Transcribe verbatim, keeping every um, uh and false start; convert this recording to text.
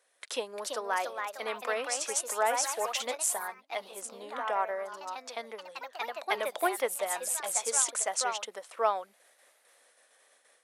The king was king delighted, was delighted and embraced his thrice fortunate son and his new daughter-in-law tenderly, and appointed them as his successors to the throne.